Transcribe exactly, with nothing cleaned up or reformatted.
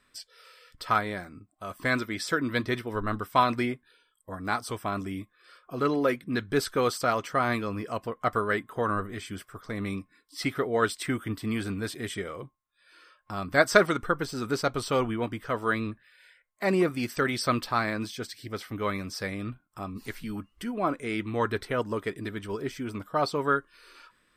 tie-in. Uh, fans of a certain vintage will remember fondly, or not so fondly, a little like Nabisco-style triangle in the upper, upper right corner of issues proclaiming Secret Wars two continues in this issue. Um, that said, for the purposes of this episode, we won't be covering any of the thirty-some tie-ins just to keep us from going insane. Um, if you do want a more detailed look at individual issues in the crossover,